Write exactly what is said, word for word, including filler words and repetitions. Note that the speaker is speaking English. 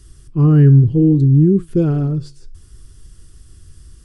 I am holding you fast.